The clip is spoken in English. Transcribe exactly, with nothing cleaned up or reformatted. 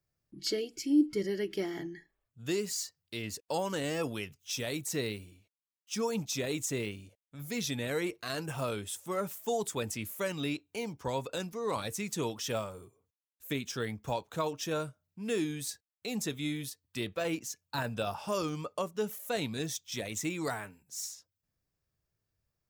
J T did it again. This is On Air with J T. Join J T, visionary and host for a four twenty friendly improv and variety talk show, featuring pop culture, news, interviews, debates, and the home of the famous J T Rants.